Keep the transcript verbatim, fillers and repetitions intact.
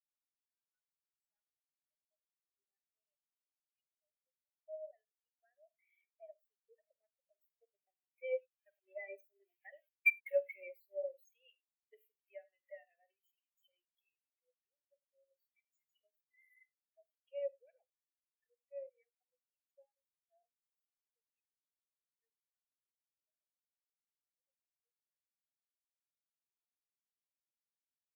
pero si quiero tomar tu consejo totalmente, la comida es fundamental. Creo que eso sí, definitivamente hará la diferencia en que vivamos con todos los ejercicios. Así que bueno, creo que ya estamos listos.